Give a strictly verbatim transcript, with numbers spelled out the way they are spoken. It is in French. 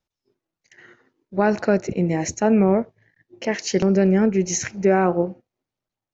Walcott est né à Stanmore, quartier londonien du district de Harrow.